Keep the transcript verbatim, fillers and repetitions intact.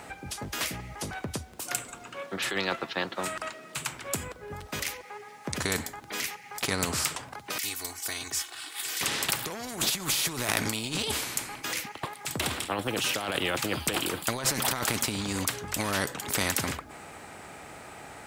I'm shooting at the Phantom. Good. Kills. Evil things. Don't you shoot at me! I don't think it shot at you, I think it bit you. I wasn't talking to you or Phantom.